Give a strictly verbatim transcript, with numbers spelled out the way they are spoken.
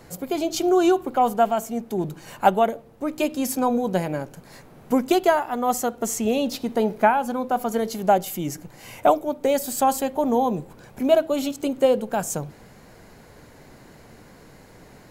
Porque a gente diminuiu por causa da vacina e tudo. Agora, por que que isso não muda, Renata? Por que que a, a nossa paciente que está em casa não está fazendo atividade física? É um contexto socioeconômico. Primeira coisa, a gente tem que ter educação.